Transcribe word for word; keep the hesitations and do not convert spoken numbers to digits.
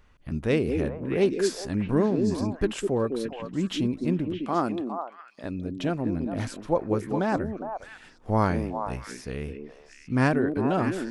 and they had rakes and brooms and pitchforks reaching into the pond. And the gentleman asked what was the matter. "Why," they say, "matter enough.